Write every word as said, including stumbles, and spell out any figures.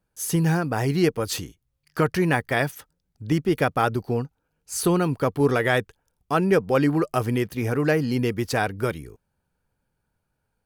Sinha बाहिरिएपछि Katrina Kaif, Deepika Padukone, Sonam कपुरलगायत अन्य Bollywood अभिनेत्रीहरूलाई लिने विचार गरियो।